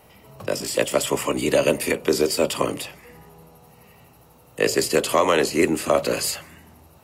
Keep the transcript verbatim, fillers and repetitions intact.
Das ist etwas, wovon jeder Rennpferdbesitzer träumt. Es ist der Traum eines jeden Vaters.